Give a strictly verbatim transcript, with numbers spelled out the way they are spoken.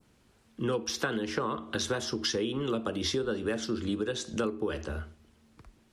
No obstant això, es va succeint l'aparició de diversos llibres del poeta.